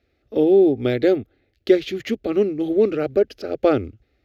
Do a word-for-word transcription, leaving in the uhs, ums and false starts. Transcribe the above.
اوہ، میڈم، کیشو چُھ پنُن نوٚوُن ربڑ ژاپان۔